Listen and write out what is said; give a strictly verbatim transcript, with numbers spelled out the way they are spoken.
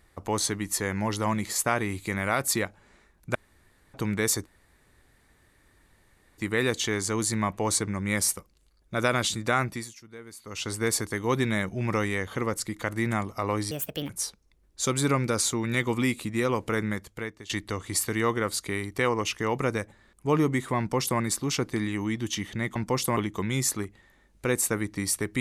a posebice možda onih starijih generacija, datum deseti veljače zauzima posebno mjesto. Na današnji dan tisuću devetsto šezdesete. godine umro je hrvatski kardinal Alojzije Stepinac. S obzirom da su njegov lik i djelo predmet pretežito historiografske i teološke obrade, volio bih vam, poštovani slušatelji, u idućih nekom poštovanom misli predstaviti Stepinac